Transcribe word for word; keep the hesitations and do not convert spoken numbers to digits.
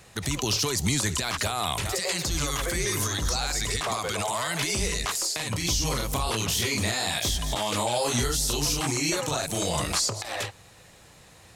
to peoples choice music dot com to enter your favorite classic hip-hop and R and B hits. And be sure to follow Jay Nash on all your social media platforms.